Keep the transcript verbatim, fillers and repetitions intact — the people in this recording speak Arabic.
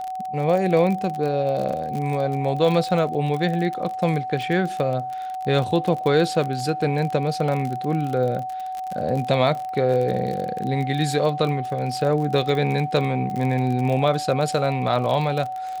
انا رأيي لو انت ب... الم- الموضوع مثلا يبقى مبيح ليك اكتر من الكاشير، فهي خطوة كويسة، بالذات ان انت مثلا بتقول آه، انت معاك آه، الانجليزي افضل من الفرنساوي. ده غير ان انت من من الممارسة مثلا مع العملاء،